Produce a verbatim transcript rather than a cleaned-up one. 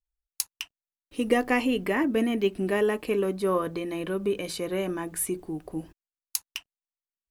Higa ka higa, Benedict Ngala kelo joode Nairobi e sherehe mag sikuku.